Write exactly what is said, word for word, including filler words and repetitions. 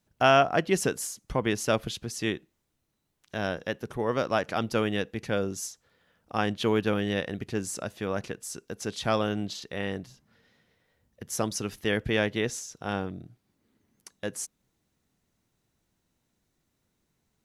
Uh, I guess it's probably a selfish pursuit uh, at the core of it. Like, I'm doing it because I enjoy doing it, and because I feel like it's it's a challenge and it's some sort of therapy, I guess. Um, it's